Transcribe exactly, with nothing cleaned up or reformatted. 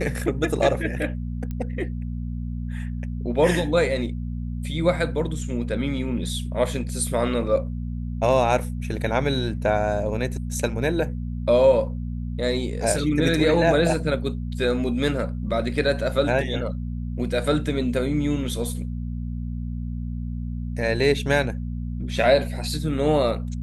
يخرب بيت القرف يا اخي. وبرضه والله يعني في واحد برضه اسمه تميم يونس، معرفش انت تسمع عنه ولا لا. اه عارف، مش اللي كان عامل بتاع اغنيه السالمونيلا؟ اه يعني آه انت السالمونيلا دي بتقول اول ما لا. نزلت انا كنت مدمنها، بعد كده اتقفلت ايوه. منها، واتقفلت من تميم يونس اصلا. آه ليش معنى؟ مش عارف، حسيت ان هو